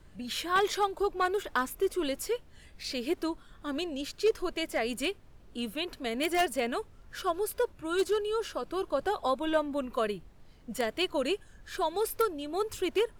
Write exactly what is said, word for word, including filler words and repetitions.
বিশাল সংখ্যক মানুষ আসতে চলেছে, সেহেতু আমি নিশ্চিত হতে চাই যে ইভেন্ট ম্যানেজার যেন সমস্ত প্রয়োজনীয় সতর্কতা অবলম্বন করে, যাতে করে সমস্ত নিমন্ত্রিতের